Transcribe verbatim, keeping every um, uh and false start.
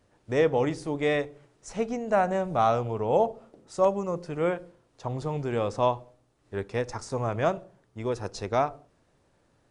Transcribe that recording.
내 머릿속에 새긴다는 마음으로 서브노트를 정성 들여서 이렇게 작성하면 이거 자체가